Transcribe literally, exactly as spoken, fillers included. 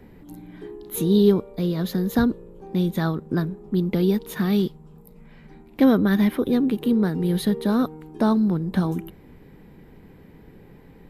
只要你有信心，你就能面對一切。今日馬太福音嘅經文描述咗當門徒